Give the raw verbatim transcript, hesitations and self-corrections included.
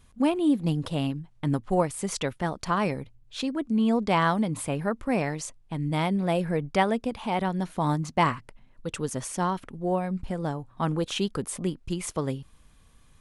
When evening came and the poor sister felt tired, she would kneel down and say her prayers, and then lay her delicate head on the fawn's back, which was a soft, warm pillow on which she could sleep peacefully.